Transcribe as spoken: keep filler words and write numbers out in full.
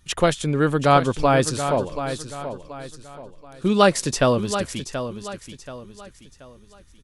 Which question the river god replies as follows. Who likes to tell of his defeat?